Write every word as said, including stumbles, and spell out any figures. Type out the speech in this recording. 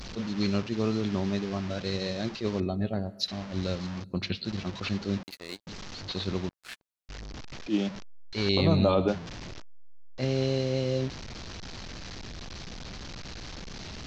di cui non ricordo il nome, devo andare anche io con la mia ragazza al, al concerto di Franco centoventisei, non so se lo conosci. Sì. E, quando andate? E...